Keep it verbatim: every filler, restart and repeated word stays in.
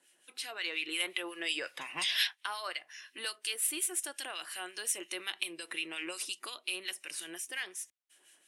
mucha variabilidad entre uno y otro. Ajá. Ahora, lo que sí se está trabajando es el tema endocrinológico en las personas trans.